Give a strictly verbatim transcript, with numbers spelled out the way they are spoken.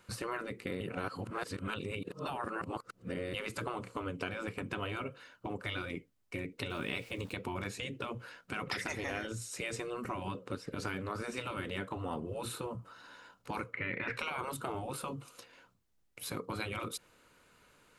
streamer de que la jornada semanal y no, no, no, de- he visto como que comentarios de gente mayor, como que lo de que, que lo dejen y que pobrecito, pero pues al final sigue siendo un robot, pues, o sea, no sé si lo vería como abuso, porque es que lo vemos como abuso, o sea, o sea, yo